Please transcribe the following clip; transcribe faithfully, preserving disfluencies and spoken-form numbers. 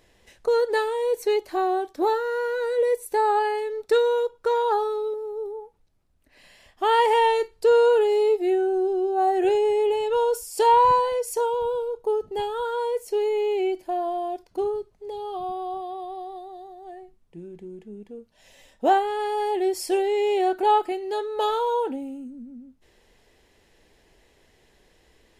Good night, sweetheart, while it's time to go. I hate to leave you, I really must say so. Good night, sweetheart, good night. Do, do, do, do. Well, it's three o'clock in the morning.